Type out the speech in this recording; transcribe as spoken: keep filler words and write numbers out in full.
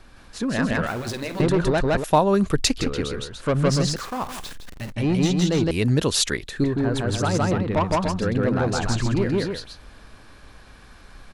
Soon after, I was enabled to collect the following particulars from Missus Croft, an aged lady in Middle Street who has resided in Boston during the last twenty years.